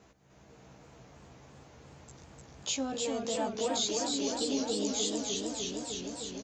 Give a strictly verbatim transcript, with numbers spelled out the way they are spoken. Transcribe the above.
Черная дыра больше или меньше?